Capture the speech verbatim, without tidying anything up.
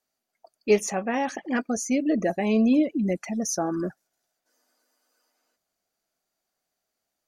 Il s'avère impossible de réunir une telle somme.